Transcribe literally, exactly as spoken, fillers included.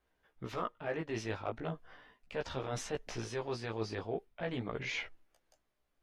vingt allée des Érables, quatre-vingt-sept, zéro zéro zéro à Limoges